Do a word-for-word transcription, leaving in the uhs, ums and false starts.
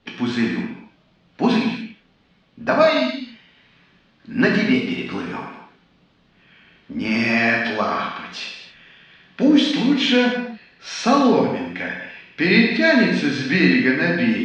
пузырю. Пузырь, давай на тебе переплывем. Нет, лапоть, пусть лучше соломинка перетянется с берега на берег.